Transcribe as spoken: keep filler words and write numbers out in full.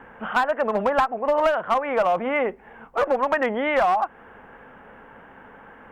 สุดท้ายถ้าเกิดผมไม่รักผมก็ต้องเลิกกับเขาอีกเหรอพี่แล้วผมต้องเป็นอย่างนี้เหรอ